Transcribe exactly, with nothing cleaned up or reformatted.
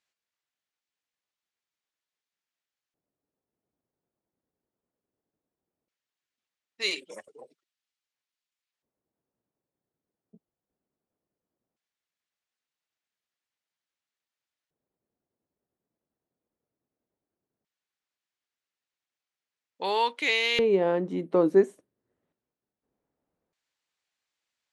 Sí. Okey, Angie, entonces